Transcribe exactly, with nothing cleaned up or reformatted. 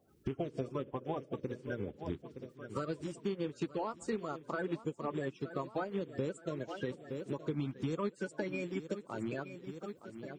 Приходится ждать по двадцать по тридцать минут. За разъяснением ситуации мы отправились в управляющую компанию ДЭС номер шесть, но комментировать состояние лифтов они отказались.